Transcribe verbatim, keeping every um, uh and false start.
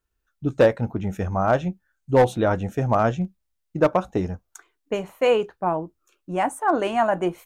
do técnico de enfermagem, do auxiliar de enfermagem e da parteira. Perfeito, Paulo. E essa lei, ela define